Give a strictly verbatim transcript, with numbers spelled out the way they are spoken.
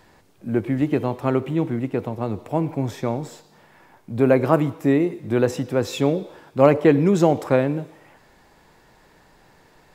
Le public est en train, l'opinion publique est en train de prendre conscience de la gravité de la situation dans laquelle nous entraîne